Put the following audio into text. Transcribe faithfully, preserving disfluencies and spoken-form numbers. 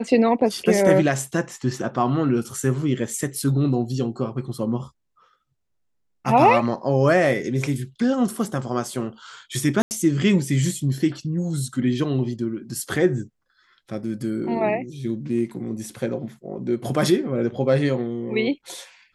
passionnant Je parce sais que pas si t'as vu la stat de... Apparemment, notre cerveau, il reste sept secondes en vie encore après qu'on soit mort. ah ouais? Apparemment. Oh ouais, mais je l'ai vu plein de fois cette information. Je sais pas si c'est vrai ou c'est juste une fake news que les gens ont envie de, de spread. Enfin, de, de... Ouais, J'ai oublié comment on dit spread en... en- de propager. Voilà, de propager en... oui.